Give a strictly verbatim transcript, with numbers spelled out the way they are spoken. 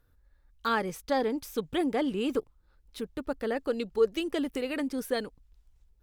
ఆ రెస్టారెంట్ శుభ్రంగా లేదు, చుట్టుపక్కల కొన్ని బొద్దింకలు తిరగడం చూశాను.